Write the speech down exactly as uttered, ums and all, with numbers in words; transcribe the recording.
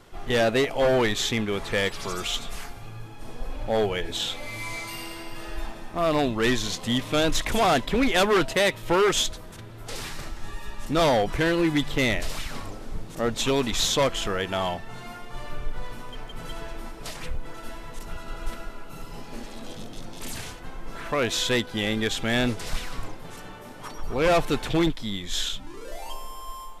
Yeah, they always seem to attack first. Always. Oh, don't raise his defense. Come on, can we ever attack first? No, apparently we can't. Our agility sucks right now. Christ's sake, Yangus, man. Lay off the Twinkies.